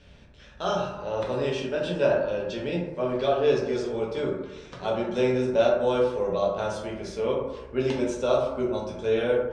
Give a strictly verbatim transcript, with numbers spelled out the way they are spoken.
Ah, uh, funny you should mention that. Uh, Jimmy probably got his Gears of War two. I've been playing this bad boy for about past week or so. Really good stuff, good multiplayer.